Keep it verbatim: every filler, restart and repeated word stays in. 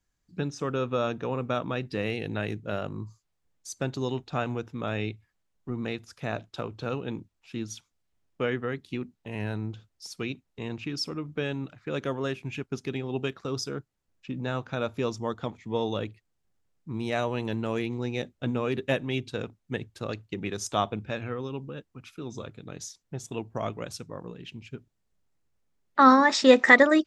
Been sort of uh, going about my day, and I um, spent a little time with my roommate's cat Toto, and she's very, very cute and sweet. And she's sort of been, I feel like our relationship is getting a little bit closer. She now kind of feels more comfortable, like meowing annoyingly at, annoyed at me to make to like get me to stop and pet her a little bit, which feels like a nice, nice little progress of our relationship. Aw, is she a cuddly